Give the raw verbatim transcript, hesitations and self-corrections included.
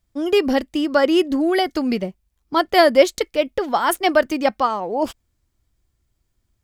ಅಂಗ್ಡಿ ಭರ್ತಿ ಬರೀ ಧೂಳೇ ತುಂಬಿದೆ ಮತ್ತೆ ಅದೆಷ್ಟ್ ಕೆಟ್ಟ್ ವಾಸ್ನೆ ಬರ್ತಿದ್ಯಪ್ಪಾ, ಉಫ್.